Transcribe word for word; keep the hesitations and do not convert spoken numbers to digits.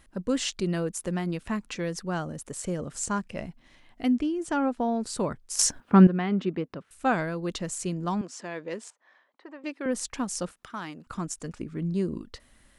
A bush denotes the manufacture as well as the sale of sake, and these are of all sorts, from the mangy bit of fir which has seen long service to the vigorous truss of pine constantly renewed.